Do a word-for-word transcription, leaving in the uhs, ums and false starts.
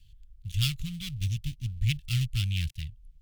ঝাৰখণ্ডত বহুতো উদ্ভিদ আৰু প্ৰাণী আছে।